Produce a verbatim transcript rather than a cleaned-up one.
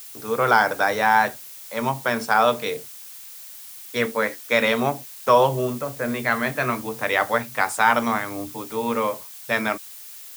futuro, la verdad ya hemos pensado que, que pues queremos todos juntos técnicamente, nos gustaría pues casarnos en un futuro, tener